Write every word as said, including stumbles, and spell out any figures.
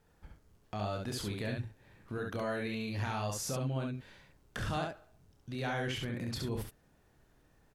uh, this weekend regarding how someone cut The Irishman into a